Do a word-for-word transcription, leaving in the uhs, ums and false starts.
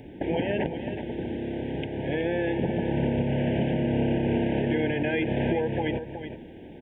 wind, and we're doing a nice four point